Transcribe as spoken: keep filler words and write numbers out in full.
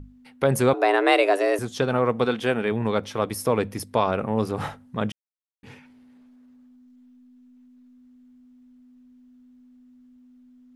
Penso che vabbè, in America se succede una roba del genere, uno caccia la pistola e ti spara, non lo so. Ma